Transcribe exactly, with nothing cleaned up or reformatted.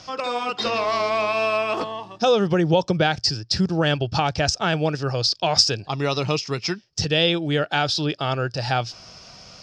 Hello, everybody. Welcome back to the Two to Ramble podcast. I am one of your hosts, Austin. I'm your other host, Richard. Today, we are absolutely honored to have